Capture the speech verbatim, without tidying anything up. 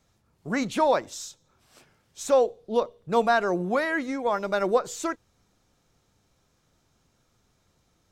Rejoice. So, look, no matter where you are, no matter what circumstance,